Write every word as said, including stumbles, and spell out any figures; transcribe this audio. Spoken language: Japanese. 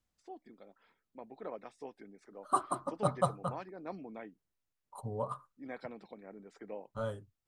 走っていうかな、まあ僕らは脱走っていうんですけど、外に出ても周りが何もない怖っ田舎のところにあるんですけど、はい。